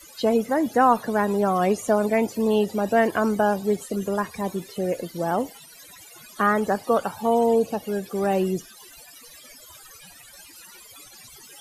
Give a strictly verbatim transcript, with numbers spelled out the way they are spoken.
Jade's very dark around the eyes, so I'm going to need my burnt umber with some black added to it as well. And I've got a whole pepper of greys.